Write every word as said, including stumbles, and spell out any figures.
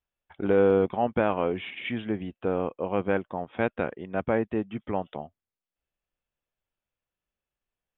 Le grand-père Chuzzlewit révèle qu'en fait, il n'a pas été du planton.